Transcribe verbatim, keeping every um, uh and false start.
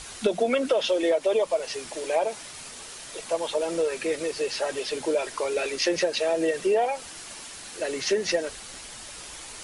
Documentos obligatorios para circular. Estamos hablando de que es necesario circular con la licencia nacional de identidad, la licencia